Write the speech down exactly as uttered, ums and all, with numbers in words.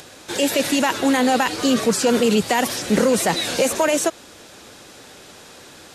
efectiva una nueva incursión militar rusa. Es por eso